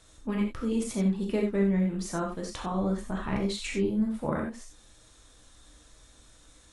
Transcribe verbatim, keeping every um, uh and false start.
When it pleased him, he could render himself as tall as the highest tree in the forest.